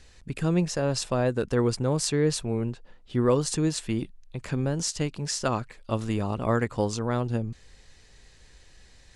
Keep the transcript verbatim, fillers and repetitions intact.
Becoming satisfied that there was no serious wound, he rose to his feet and commenced taking stock of the odd articles around him.